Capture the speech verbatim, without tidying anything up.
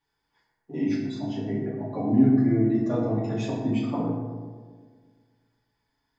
Et je me sentirais encore mieux que l'état dans lequel je sortais du travail.